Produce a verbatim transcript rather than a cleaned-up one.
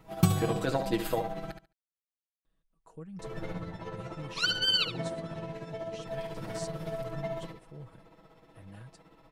qui représente les fans. According to her, maybe a ship was found, respecting some of the rumors beforehand, and that